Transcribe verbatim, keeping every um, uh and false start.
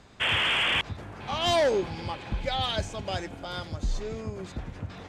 Oh my God, somebody find my shoes.